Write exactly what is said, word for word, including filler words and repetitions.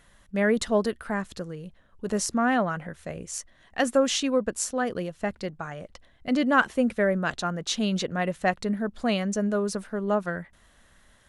Mary told it craftily, with a smile on her face, as though she were but slightly affected by it, and did not think very much on the change it might effect in her plans and those of her lover.